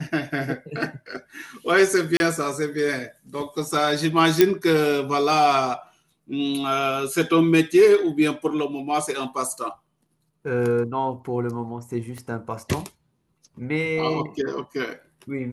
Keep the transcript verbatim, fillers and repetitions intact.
Oui, c'est bien ça, c'est bien. Donc, ça, j'imagine que, voilà, euh, c'est un métier ou bien pour le moment, c'est un passe-temps? Euh, non, pour le moment, c'est juste un passe-temps. Ah, Mais ok, ok. oui,